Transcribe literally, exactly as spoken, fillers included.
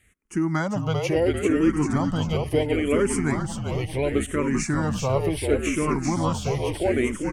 Two men have been charged with illegal dumping and felony larceny. The Columbus County Sheriff's Office said Sean Willis, twenty,